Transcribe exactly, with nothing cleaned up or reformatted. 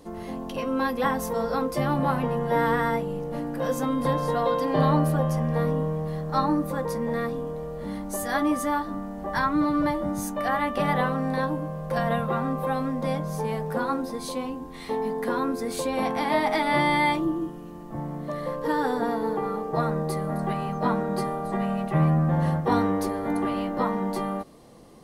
Keep my glass full until morning light, 'cause I'm just holding on for tonight, on for tonight. Sun is up, I'm a mess, gotta get out now, gotta run from this. Here comes the shame, here comes the shame. Oh, one, two, three, one, two, three, drink. One, two, three, one, two.